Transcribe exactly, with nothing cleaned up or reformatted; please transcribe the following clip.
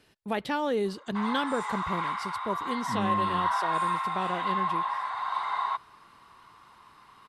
Vitaly is a number of components. It's both inside mm. and outside, and it's about our energy.